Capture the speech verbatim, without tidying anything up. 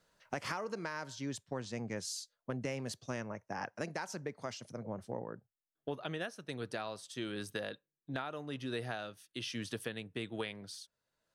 Like, how do the Mavs use Porzingis when Dame is playing like that? I think that's a big question for them going forward. Well, I mean, that's the thing with Dallas, too, is that not only do they have issues defending big wings